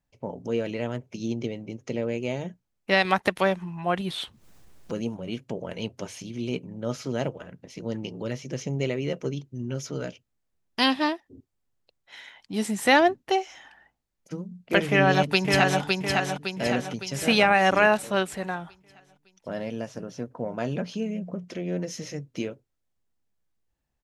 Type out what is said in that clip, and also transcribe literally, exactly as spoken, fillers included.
Es como, voy a valer a mantequilla independiente de la weá que haga. Y además te puedes morir. Podéis morir, pues, weón. Es imposible no sudar, weón. Así como en ninguna situación de la vida podéis no sudar. Ujú. Yo sinceramente ¿Tú qué prefiero a las pinchadas, las pinchadas, las pinchadas, las pinchadas. Silla de ruedas solucionado. Bueno, es la solución como más lógica que encuentro yo en ese sentido.